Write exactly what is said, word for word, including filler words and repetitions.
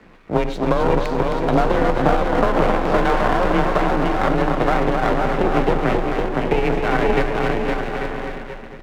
which loads another uh, program. So now all of these buttons on this device are completely different based on a different